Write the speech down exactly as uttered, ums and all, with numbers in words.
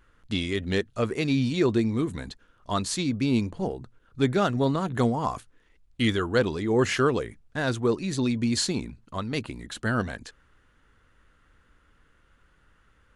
D. Admit of any yielding movement. On C being pulled, the gun will not go off, either readily or surely, as will easily be seen on making experiment.